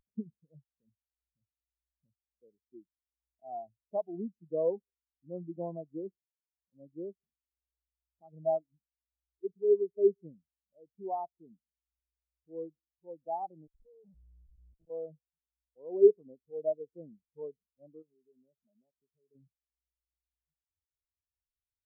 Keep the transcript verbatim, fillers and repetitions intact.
so to speak. Uh, a couple weeks ago, remember me going like this, and like this, talking about which way we're facing. There are two options: toward toward God and or or away from it, toward other things. Toward remember we were doing this, my neck was hurting.